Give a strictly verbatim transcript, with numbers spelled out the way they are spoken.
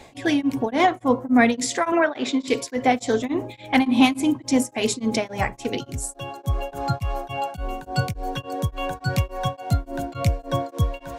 particularly important for promoting strong relationships with their children and enhancing participation in daily activities.